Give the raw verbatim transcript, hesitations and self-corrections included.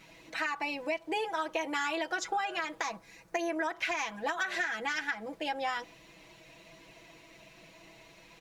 พาไปเวดดิ้งออร์แกไนซ์แล้วก็ช่วยงานแต่งธีมรถแข่งแล้วอาหารนะอาหารมึงเตรียมยัง